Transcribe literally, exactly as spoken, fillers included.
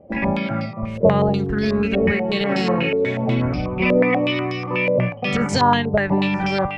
falling through the wicked edge. Designed by Vince